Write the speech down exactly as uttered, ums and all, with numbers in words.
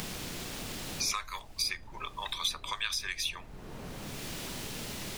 Cinq ans s'écoulent entre sa première sélection.